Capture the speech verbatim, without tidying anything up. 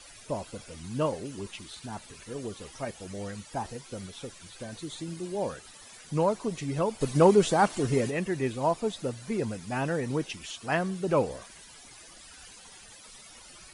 thought that the no which he snapped at her was a trifle more emphatic than the circumstances seemed to warrant. Nor could she help but notice after he had entered his office the vehement manner in which he slammed the door.